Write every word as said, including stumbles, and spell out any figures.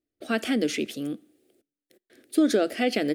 化碳的水平。作者开展的